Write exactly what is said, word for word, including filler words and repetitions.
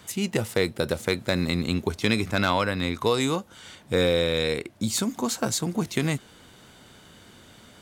Sí, te afecta, te afecta en, en, en cuestiones que están ahora en el código. Eh, y son cosas, son cuestiones